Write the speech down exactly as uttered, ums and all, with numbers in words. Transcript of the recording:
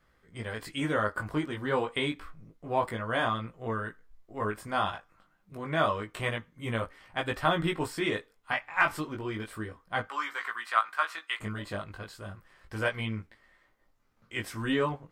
you know, it's either a completely real ape walking around or or it's not. Well, no, it can't, you know, at the time people see it, I absolutely believe it's real. I believe they could reach out and touch it. It can reach out and touch them. Does that mean it's real?